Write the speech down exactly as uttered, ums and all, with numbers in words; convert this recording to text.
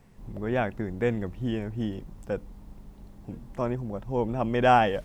ผมก็อยากตื่นเต้นกับพี่นะพี่แต่ตอนนี้ผมขอโทษผมทำไม่ได้อะ